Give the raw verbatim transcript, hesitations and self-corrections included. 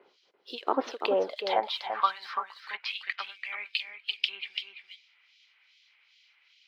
He also gained attention for his vocal critique of American engagement.